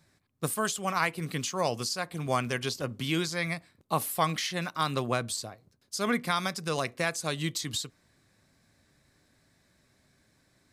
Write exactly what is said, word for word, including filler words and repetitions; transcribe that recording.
The first one I can control. The second one, they're just abusing a function on the website. Somebody commented, they're like, that's how YouTube